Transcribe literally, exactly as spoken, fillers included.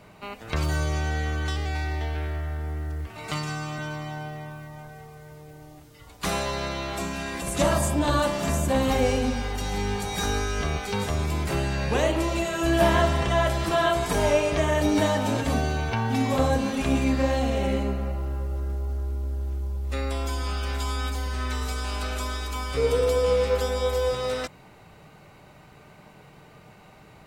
It's just not the same when you left at my plane and I knew you were leaving. Ooh.